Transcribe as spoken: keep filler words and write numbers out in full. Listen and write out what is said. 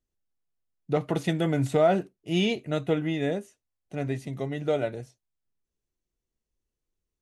dos por ciento mensual y no te olvides, treinta y cinco mil dólares.